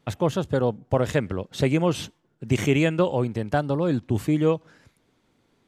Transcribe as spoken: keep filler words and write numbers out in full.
las cosas, pero, por ejemplo, seguimos digiriendo o intentándolo el tufillo